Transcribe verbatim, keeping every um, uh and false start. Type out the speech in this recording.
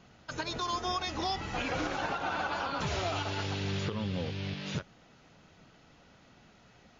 まさに泥棒猫。その後